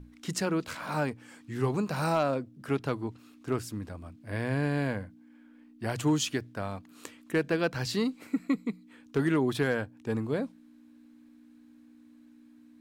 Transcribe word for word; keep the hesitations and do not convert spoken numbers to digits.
기차로 다 유럽은 다 그렇다고 들었습니다만. 에, 야 좋으시겠다. 그랬다가 다시 독일로 오셔야 되는 거예요?